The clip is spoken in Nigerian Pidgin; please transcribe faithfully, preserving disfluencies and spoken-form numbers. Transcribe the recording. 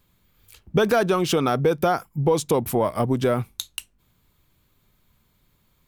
Berger Junction na better bus stop for Abuja.